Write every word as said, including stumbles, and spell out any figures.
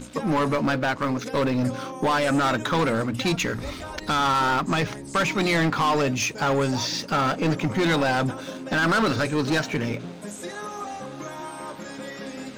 more about my background with coding and why I'm not a coder, I'm a teacher. Uh, my freshman year in college, I was uh, in the computer lab, and I remember this like it was yesterday.